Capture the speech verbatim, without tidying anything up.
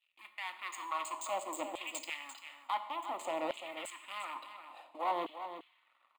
Factors in my success as a businessman. A business owner is apparent. Well, well.